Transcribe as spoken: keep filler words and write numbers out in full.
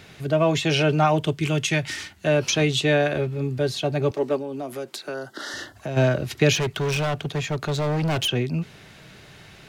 Wydawało się, że na autopilocie przejdzie bez żadnego problemu nawet w pierwszej turze, a tutaj się okazało inaczej.